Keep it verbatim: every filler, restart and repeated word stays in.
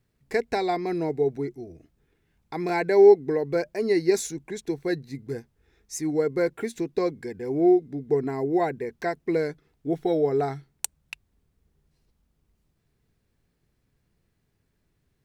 ke ta la menɔ bɔbɔe o. Ame aɖewo gblɔ be enye Yesu Kristo ƒe dzigbe si wɔe be kristotɔ geɖewo gbugbɔna wɔa ɖeka kple woƒe Wɔla.